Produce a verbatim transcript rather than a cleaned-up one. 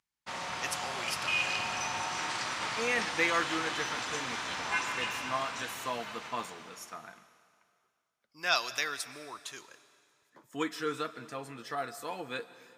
It's always done that. And they are doing a different thing with it. It's not just solve the puzzle this time. No, there's more to it. Voight shows up and tells him to try to solve it,